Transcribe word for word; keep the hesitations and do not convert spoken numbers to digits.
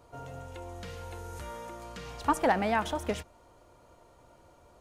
Je pense que la meilleure chose que je